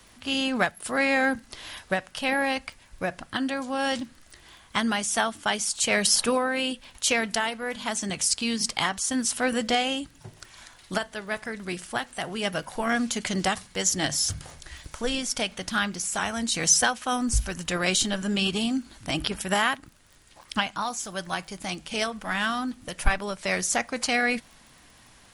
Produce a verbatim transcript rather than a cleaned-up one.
Rep Freer, Rep Carrick, Rep Underwood, and myself, Vice Chair Story. Chair Dybert has an excused absence for the day. Let the record reflect that we have a quorum to conduct business. Please take the time to silence your cell phones for the duration of the meeting. Thank you for that. I also would like to thank Cale Brown, the Tribal Affairs Secretary,